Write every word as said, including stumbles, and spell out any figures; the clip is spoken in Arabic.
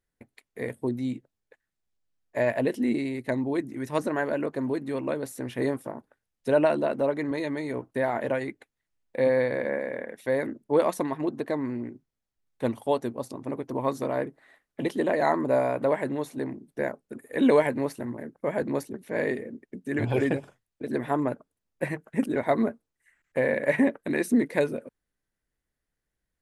آه، خديه. آه، قالت لي كان بودي، بتهزر معايا بقى، اللي هو كان بودي والله بس مش هينفع. قلت لها لا لا، ده راجل مية مية وبتاع، ايه رأيك؟ آه فاهم، وهي اصلا محمود ده كان كان خاطب اصلا، فانا كنت بهزر عادي. قالت لي لا يا عم، ده ده واحد مسلم وبتاع. قلت لها، ايه اللي واحد مسلم؟ ما يبقى واحد مسلم، فهي انت اللي بتقولي ده؟ قالت لي محمد. قالت لي محمد، آه انا اسمي كذا.